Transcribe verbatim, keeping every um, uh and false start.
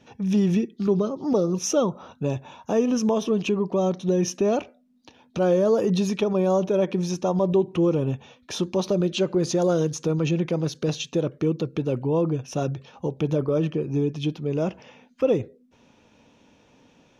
vive numa mansão, né? Aí eles mostram o antigo quarto da Esther para ela e dizem que amanhã ela terá que visitar uma doutora, né? Que supostamente já conhecia ela antes, então eu imagino que é uma espécie de terapeuta pedagoga, sabe? Ou pedagógica, deveria ter dito melhor. Por aí.